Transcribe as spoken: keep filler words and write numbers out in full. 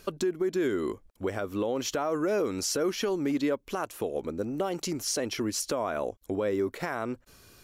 What did we do? We have launched our own social media platform in the nineteenth century style, where you can